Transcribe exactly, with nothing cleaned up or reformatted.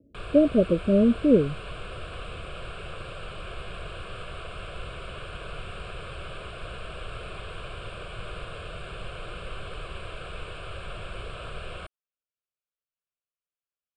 Grandpapa's home too.